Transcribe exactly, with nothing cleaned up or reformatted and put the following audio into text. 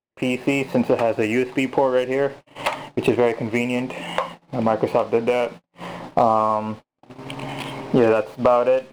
P C since it has a U S B port right here, which is very convenient. Microsoft did that. Um, yeah, that's about it.